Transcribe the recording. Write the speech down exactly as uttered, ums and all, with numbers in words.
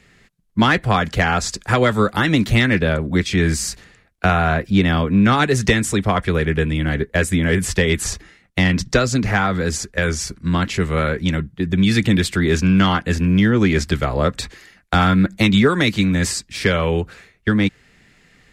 my podcast. However, I'm in Canada, which is, uh, you know, not as densely populated in the United as the United States, and doesn't have as as much of a, you know, the music industry is not as nearly as developed. Um, and you're making this show. You're making